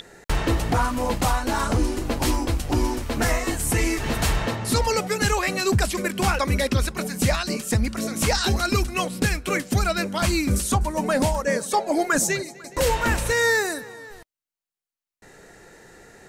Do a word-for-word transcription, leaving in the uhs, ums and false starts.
Vamos para la U, U, U, Messi. Somos los pioneros en educación virtual. También hay clases presencial y semipresencial, con alumnos dentro y fuera del país. Somos los mejores, somos U Messi. U Messi.